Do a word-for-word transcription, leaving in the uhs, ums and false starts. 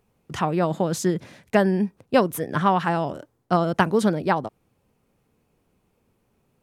桃柚或者是跟柚子，然后还有呃胆固醇的药的。